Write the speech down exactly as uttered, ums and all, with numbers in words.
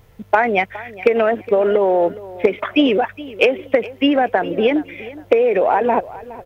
España, que no es solo festiva, es festiva también, pero a la